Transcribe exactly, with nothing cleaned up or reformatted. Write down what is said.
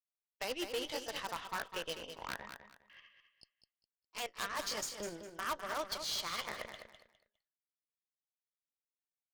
baby B doesn't have a heartbeat anymore. And I just, my world just shattered.